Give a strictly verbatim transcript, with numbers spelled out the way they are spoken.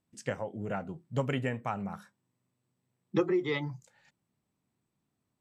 úradu. Dobrý deň, pán Mach. Dobrý deň.